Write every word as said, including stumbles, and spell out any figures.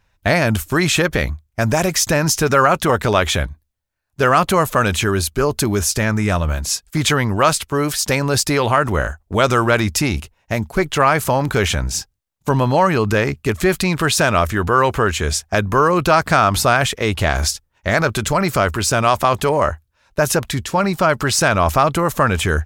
and free shipping, and that extends to their outdoor collection. Their outdoor furniture is built to withstand the elements, featuring rust-proof stainless steel hardware, weather-ready teak, and quick-dry foam cushions. For Memorial Day, get fifteen percent off your Burrow purchase at burrow.com slash ACAST and up to twenty-five percent off outdoor. That's up to twenty-five percent off outdoor furniture